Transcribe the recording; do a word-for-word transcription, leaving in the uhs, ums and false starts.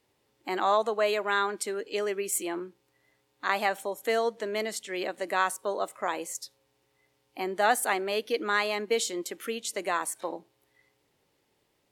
and all the way around to Illyricum, I have fulfilled the ministry of the gospel of Christ. And thus I make it my ambition to preach the gospel,